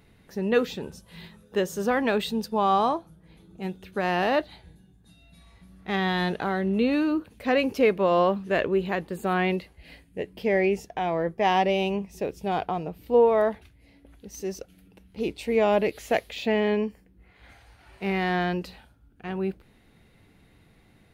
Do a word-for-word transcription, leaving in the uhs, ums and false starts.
and notions. This is our notions wall and thread, and our new cutting table that we had designed that carries our batting so it's not on the floor. This is the patriotic section, and and we